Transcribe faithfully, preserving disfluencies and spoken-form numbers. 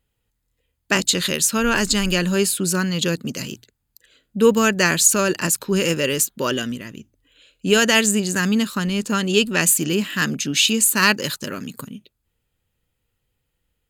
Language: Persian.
بچه خرس‌ها را از جنگل‌های سوزان نجات می‌دهید. دو بار در سال از کوه اورست بالا می‌روید. یا در زیرزمین خانه‌تان یک وسیله همجوشی سرد اختراع می‌کنید.